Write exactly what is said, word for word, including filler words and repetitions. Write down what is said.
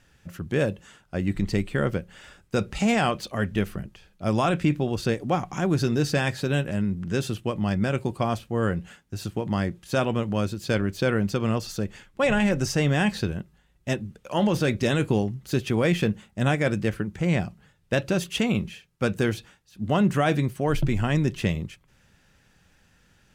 forbid, uh, you can take care of it. The payouts are different. A lot of people will say, wow, I was in this accident and this is what my medical costs were and this is what my settlement was, et cetera, et cetera. And someone else will say, wait, I had the same accident and almost identical situation and I got a different payout. That does change, but there's one driving force behind the change.